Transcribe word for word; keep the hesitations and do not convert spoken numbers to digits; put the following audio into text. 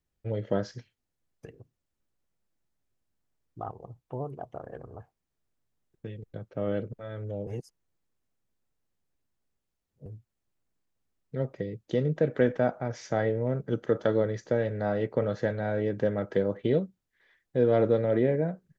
Muy fácil. Sí, vamos por la taberna. Sí, la taberna de modo. Es, Ok. ¿Quién interpreta a Simon, el protagonista de Nadie conoce a nadie de Mateo Gil? Eduardo Noriega,